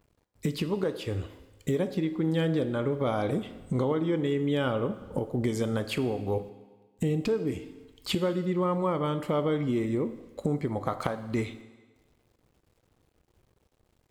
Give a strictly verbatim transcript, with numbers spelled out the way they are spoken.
Ekibuga kino era kiri ku nnyanja Nalubaale nga waliyo n'emyalo okugeza Nakiwogo. Entebbe kibalirirwamu abantu abali eyo kumpi mu kakadde.